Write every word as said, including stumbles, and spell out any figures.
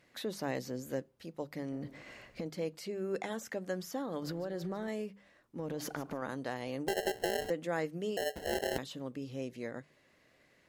exercises that people can can take to ask of themselves, what is my modus operandi and what that drive me irrational behavior?